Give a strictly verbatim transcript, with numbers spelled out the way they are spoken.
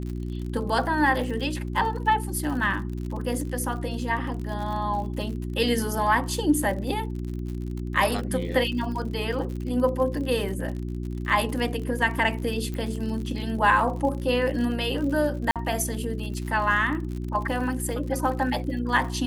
Tu bota na área jurídica, ela não vai funcionar. Porque esse pessoal tem jargão, tem... eles usam latim, sabia? Aí tu treina o modelo língua portuguesa. Aí tu vai ter que usar características de multilingual, porque no meio do, da peça jurídica lá, qualquer uma que seja, o pessoal tá metendo latim